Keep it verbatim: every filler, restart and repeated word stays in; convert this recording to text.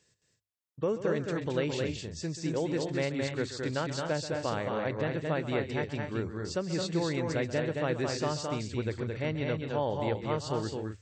Both are interpolation, since the oldest manuscripts do not specify or identify the attacking group. Some historians identify this Sosthenes with a companion of Paul the Apostle.